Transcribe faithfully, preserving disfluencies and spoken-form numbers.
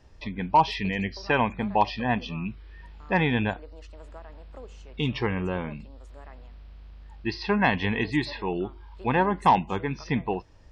combustion in external combustion engine than in an internal one. The Stirling engine is useful whenever complex and simple